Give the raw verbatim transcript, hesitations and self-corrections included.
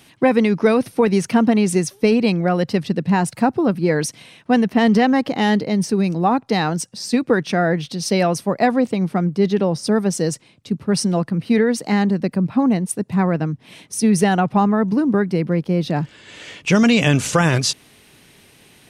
Revenue growth for these companies is fading relative to the past couple of years, when the pandemic and ensuing lockdowns supercharged sales for everything from digital services to personal computers and the components that power them. Susanna Palmer, Bloomberg Daybreak Asia. Germany and France